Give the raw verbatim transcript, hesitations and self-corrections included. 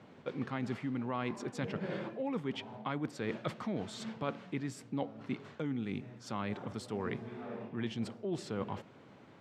certain kinds of human rights, et cetera. All of which I would say, of course, but it is not the only side of the story. Religions also are